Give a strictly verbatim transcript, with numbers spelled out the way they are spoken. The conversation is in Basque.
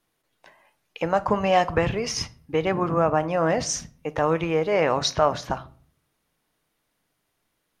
Emakumeak, berriz, bere burua baino ez, eta hori ere ozta-ozta.